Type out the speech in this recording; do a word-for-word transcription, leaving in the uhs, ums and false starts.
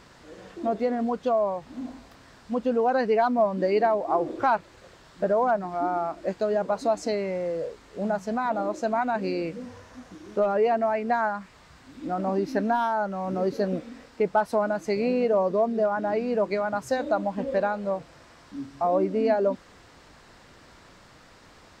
no tienen muchos muchos lugares, digamos, donde ir a, a buscar. Pero bueno, uh, esto ya pasó hace una semana, dos semanas y todavía no hay nada. No nos dicen nada, no nos dicen qué paso van a seguir o dónde van a ir o qué van a hacer. Estamos esperando a hoy día lo